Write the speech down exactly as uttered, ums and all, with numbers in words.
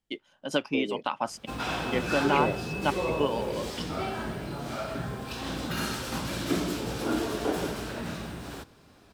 而且可以一种打发时间，也跟那那个。